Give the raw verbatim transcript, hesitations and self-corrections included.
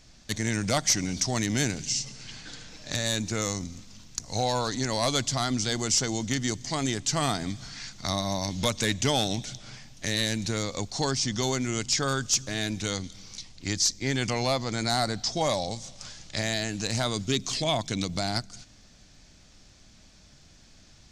make an introduction in twenty minutes. And, uh, or, you know, other times they would say, we'll give you plenty of time, uh, but they don't. And, uh, of course, you go into a church and uh, it's in at eleven and out at twelve, and they have a big clock in the back.